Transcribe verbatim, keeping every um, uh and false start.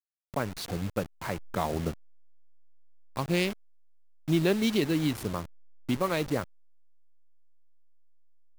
换成本太高了。OK， 你能理解这意思吗？比方来讲，